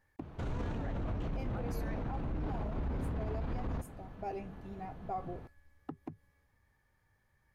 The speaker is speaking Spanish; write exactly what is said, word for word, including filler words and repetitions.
Entre sus alumnados está la pianista Valentina Babor.